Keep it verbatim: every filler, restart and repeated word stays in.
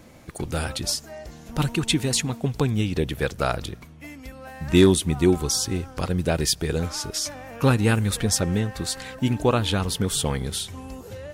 dificuldades para que eu tivesse uma companheira de verdade. Deus me deu você para me dar esperanças, clarear meus pensamentos e encorajar os meus sonhos.